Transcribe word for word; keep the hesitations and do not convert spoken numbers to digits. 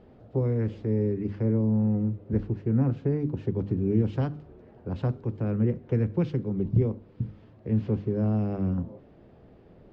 pues eh, dijeron de fusionarse y se constituyó S A T, la S A T Costa de Almería, que después se convirtió en sociedad